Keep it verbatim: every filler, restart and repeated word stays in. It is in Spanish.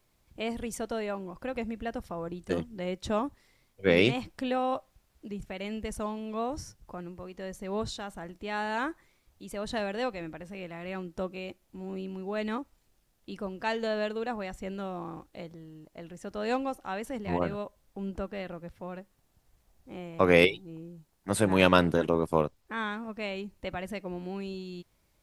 es risotto de hongos. Creo que es mi plato favorito, Sí. de hecho. Y Ok. mezclo diferentes hongos con un poquito de cebolla salteada y cebolla de verdeo, que me parece que le agrega un toque muy, muy bueno. Y con caldo de verduras voy haciendo el, el risotto de hongos. A veces le Bueno. agrego un toque de roquefort. Ok. eh, y No soy muy nada. amante del Roquefort. Ah, ok. ¿Te parece como muy